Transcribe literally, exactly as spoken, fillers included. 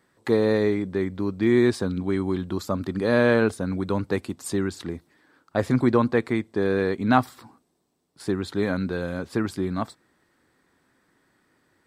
okay, they do this and we will do something else and we don't take it seriously. I think we don't take it uh, enough seriously and uh, seriously enough.